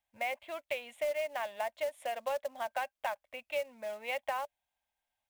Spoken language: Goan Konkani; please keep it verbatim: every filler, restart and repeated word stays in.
मॅथ्यू टेइसेरे नाल्लाचें सरबत म्हाका ताकतिकेन मेळूं येता?